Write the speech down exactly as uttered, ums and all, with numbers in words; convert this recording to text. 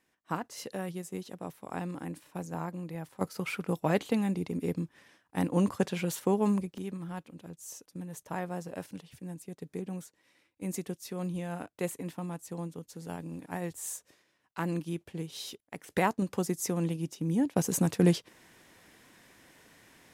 hat. Äh, hier sehe ich aber vor allem ein Versagen der Volkshochschule Reutlingen, die dem eben ein unkritisches Forum gegeben hat und als zumindest teilweise öffentlich finanzierte Bildungsinstitution hier Desinformation sozusagen als angeblich Expertenposition legitimiert, was ist natürlich